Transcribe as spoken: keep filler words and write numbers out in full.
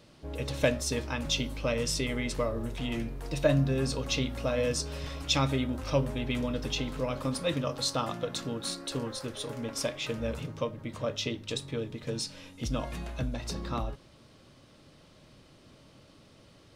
a defensive and cheap players series where I review defenders or cheap players. Xavi will probably be one of the cheaper icons, maybe not at the start, but towards towards the sort of midsection there he'll probably be quite cheap, just purely because he's not a meta card.